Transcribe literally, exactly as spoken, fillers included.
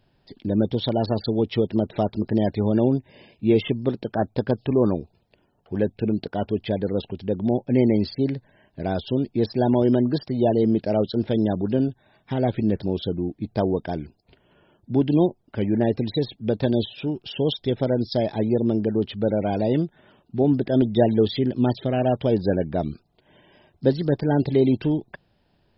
ለመቶ ሰላሳ ሰዎች ሕይወት መጥፋት ምክንያት የሆነውን የሽብር ጥቃት ተከትሎ ነው። ሁለቱንም ጥቃቶች ያደረስኩት ደግሞ እኔ ነኝ ሲል ራሱን የእስላማዊ መንግሥት እያለ የሚጠራው ጽንፈኛ ቡድን ኃላፊነት መውሰዱ ይታወቃል። ቡድኑ ከዩናይትድ ስቴትስ በተነሱ ሦስት የፈረንሳይ አየር መንገዶች በረራ ላይም ቦምብ ጠምጃለሁ ሲል ማስፈራራቱ አይዘነጋም። በዚህ በትላንት ሌሊቱ